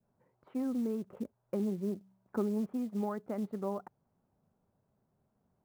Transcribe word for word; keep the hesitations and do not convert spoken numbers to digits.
to make energy communities more tangible